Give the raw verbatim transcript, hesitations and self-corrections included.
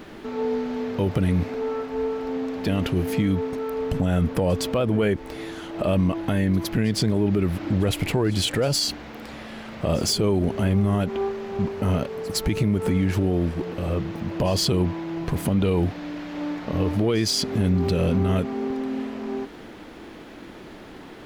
opening down to a few planned thoughts. By the way, um, I am experiencing a little bit of respiratory distress, uh, so I am not uh, speaking with the usual uh, basso profundo uh, voice, and uh, not